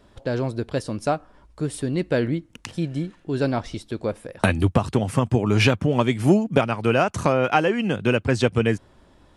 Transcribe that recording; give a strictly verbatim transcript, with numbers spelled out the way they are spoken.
L'agence de presse Onsa que ce n'est pas lui qui dit aux anarchistes quoi faire. Nous partons enfin pour le Japon avec vous, Bernard Delattre, à la une de la presse japonaise.